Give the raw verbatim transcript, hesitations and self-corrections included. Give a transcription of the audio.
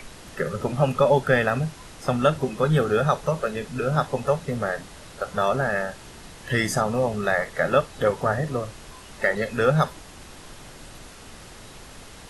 kiểu nó cũng không có ok lắm ấy. Xong lớp cũng có nhiều đứa học tốt và những đứa học không tốt, nhưng mà thật đó là thi xong đúng không là cả lớp đều qua hết luôn, cả những đứa học